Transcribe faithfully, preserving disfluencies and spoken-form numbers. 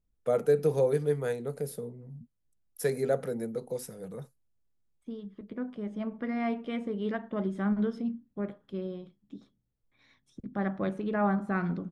Parte de tus hobbies me imagino que son seguir aprendiendo cosas, ¿verdad? Sí, yo creo que siempre hay que seguir actualizándose porque sí, sí, para poder seguir avanzando.